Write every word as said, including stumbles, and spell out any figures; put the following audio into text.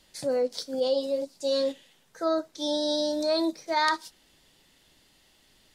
for creative thing, cooking and craft.